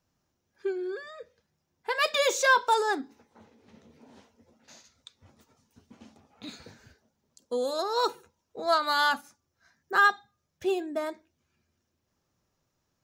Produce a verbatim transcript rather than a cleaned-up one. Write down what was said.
Hmm. Hemen düş yapalım. Of, olamaz. Ne yapayım ben?